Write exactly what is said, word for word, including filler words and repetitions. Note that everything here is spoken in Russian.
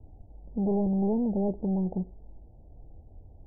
Блин, блин, брать бумагу.